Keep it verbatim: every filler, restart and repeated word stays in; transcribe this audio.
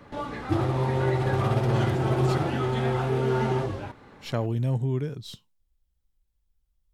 Shall we know who it is?